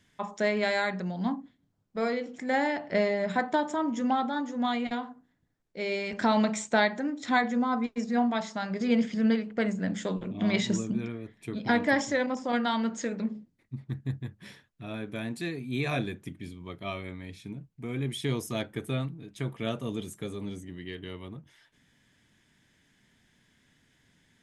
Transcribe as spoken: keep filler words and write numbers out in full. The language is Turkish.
Haftaya yayardım onu. Böylelikle e, hatta tam cumadan cumaya e, kalmak isterdim. Her cuma vizyon başlangıcı yeni filmleri ilk ben izlemiş olurdum, Aa, olabilir, yaşasın. evet, çok mantıklı. Arkadaşlarıma sonra anlatırdım. Ay, bence iyi hallettik biz bu bak A V M işini. Böyle bir şey olsa hakikaten çok rahat alırız, kazanırız gibi geliyor bana.